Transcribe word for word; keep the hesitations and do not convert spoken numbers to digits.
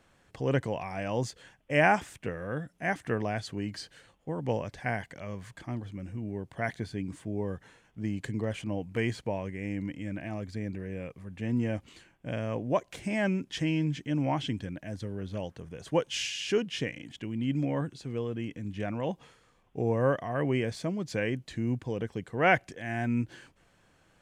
political aisles after after last week's horrible attack of congressmen who were practicing for the congressional baseball game in Alexandria, Virginia. Uh, what can change in Washington as a result of this? What should change? Do we need more civility in general? Or are we, as some would say, too politically correct? And